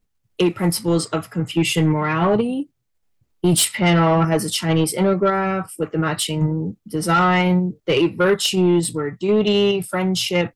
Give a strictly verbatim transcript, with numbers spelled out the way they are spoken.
eight principles of Confucian morality. Each panel has a Chinese intergraph with the matching design. The eight virtues were duty, friendship,